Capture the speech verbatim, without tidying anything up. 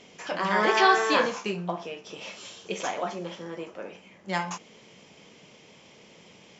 ah okay okay it's like watching National Day Parade